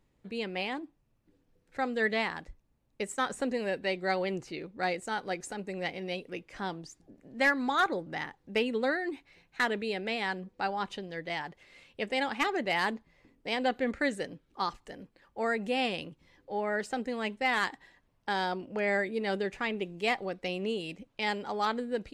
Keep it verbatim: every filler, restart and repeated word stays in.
be a man from their dad. It's not something that they grow into, right? It's not like something that innately comes. They're modeled that. They learn how to be a man by watching their dad. If they don't have a dad, they end up in prison often, or a gang, or something like that, um, where, you know, they're trying to get what they need. And a lot of the